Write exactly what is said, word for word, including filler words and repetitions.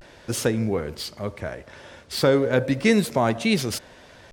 The same words. Okay. So it begins by Jesus